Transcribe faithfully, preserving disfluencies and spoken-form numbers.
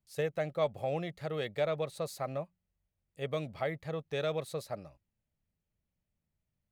ସେ ତାଙ୍କ ଭଉଣୀଠାରୁ ଏଗାର ବର୍ଷ ସାନ ଏବଂ ଭାଇଠାରୁ ତେର ବର୍ଷ ସାନ ।